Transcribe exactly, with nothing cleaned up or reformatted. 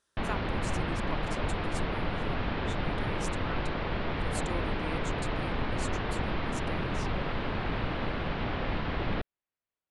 That puts it in his pocket and took it away with him, she made haste to add, forestalling the urgent appeal of mistrust in his gaze.